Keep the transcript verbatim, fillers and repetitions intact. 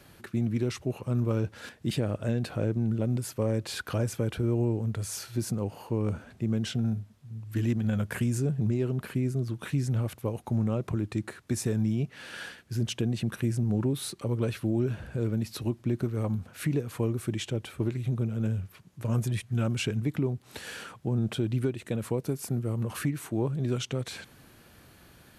Queen Widerspruch an, weil ich ja allenthalben landesweit, kreisweit höre und das wissen auch äh, die Menschen, wir leben in einer Krise, in mehreren Krisen. So krisenhaft war auch Kommunalpolitik bisher nie. Wir sind ständig im Krisenmodus, aber gleichwohl, äh, wenn ich zurückblicke, wir haben viele Erfolge für die Stadt verwirklichen können, eine wahnsinnig dynamische Entwicklung und äh, die würde ich gerne fortsetzen. Wir haben noch viel vor in dieser Stadt.